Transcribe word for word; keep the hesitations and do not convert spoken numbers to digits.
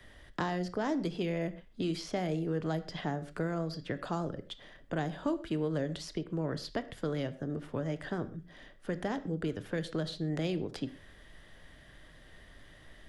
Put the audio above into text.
I was glad to hear you say you would like to have girls at your college, but I hope you will learn to speak more respectfully of them before they come, for that will be the first lesson they will teach.